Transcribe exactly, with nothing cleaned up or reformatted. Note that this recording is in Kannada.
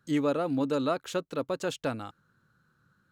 ಇವರ ಮೊದಲ ಕ್ಷತ್ರಪ ಚಷ್ಟನ.